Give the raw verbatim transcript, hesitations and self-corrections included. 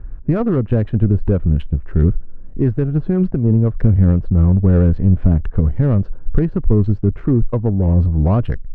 The other objection to this definition of truth is that it assumes the meaning of coherence noun, whereas in fact coherence presupposes the truth of the laws of logic.